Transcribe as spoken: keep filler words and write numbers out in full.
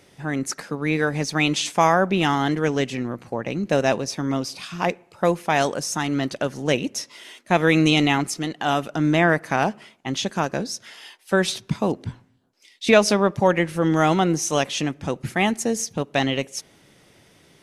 Hearn's career has ranged far beyond religion reporting, though that was her most high-profile assignment of late, covering the announcement of America and Chicago's first pope. She also reported from Rome on the selection of Pope Francis, Pope Benedict's